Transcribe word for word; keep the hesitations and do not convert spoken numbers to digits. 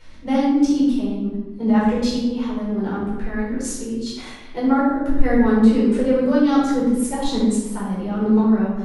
Then tea came, and after tea, Helen went on preparing her speech, and Margaret prepared one too, for they were going out to a discussion society on the morrow,